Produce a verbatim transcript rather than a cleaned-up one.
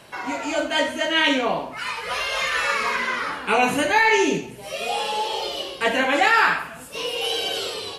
Io, io dal zenaio! A l'escenari? Sí! A treballar?